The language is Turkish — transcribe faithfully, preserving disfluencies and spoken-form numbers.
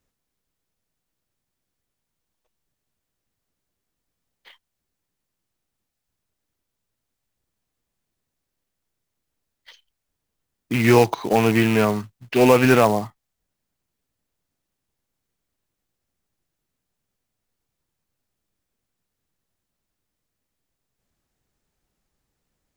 Yok, onu bilmiyorum. Olabilir ama.